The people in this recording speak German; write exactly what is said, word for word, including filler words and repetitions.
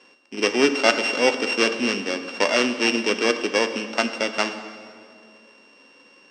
Wiederholt trat es auch das Wort Nürnberg, vor allem wegen der dort gebauten Panzerkampf